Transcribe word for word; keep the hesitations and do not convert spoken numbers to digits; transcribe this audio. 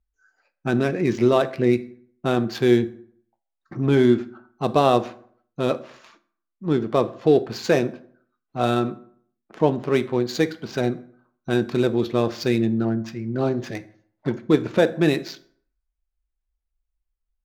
and that is likely um, to move above uh, move above four percent um, from three point six percent and to levels last seen in nineteen ninety. With, with the Fed minutes